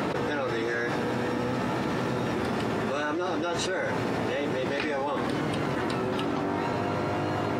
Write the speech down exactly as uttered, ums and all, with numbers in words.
penalty here. But I'm not, I'm not sure. Maybe, maybe I won't.